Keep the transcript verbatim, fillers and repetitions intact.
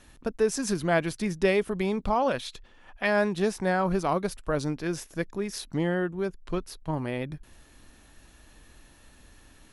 But this is His Majesty's day for being polished, and just now his august present is thickly smeared with Putz pomade.